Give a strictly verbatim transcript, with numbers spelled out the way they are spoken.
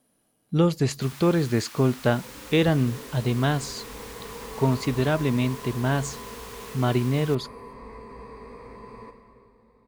Los destructores de escolta eran, además, considerablemente más marineros